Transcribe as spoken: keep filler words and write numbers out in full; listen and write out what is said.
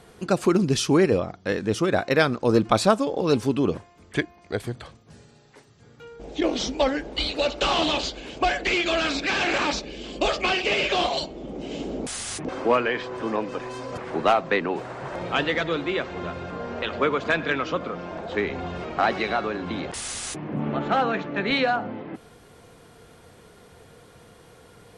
nunca fueron de su era, de su era, eran o del pasado o del futuro. Sí, es cierto. ¡Yo maldigo a todos! ¡Maldigo las guerras! ¡Os maldigo! ¿Cuál es tu nombre? Judá Ben-Hur. Ha llegado el día, Judá. El juego está entre nosotros. Sí, ha llegado el día. Pasado este día...